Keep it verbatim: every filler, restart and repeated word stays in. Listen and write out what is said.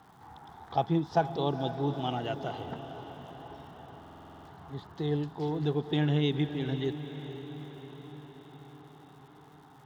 काफ़ी सख्त और मजबूत माना जाता है। इस तेल को देखो, पेड़ है, ये भी पेड़ है, ये